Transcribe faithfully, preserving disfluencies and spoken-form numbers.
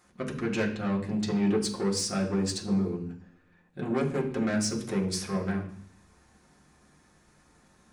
But the projectile continued its course sideways to the moon, and with it the mass of things thrown out.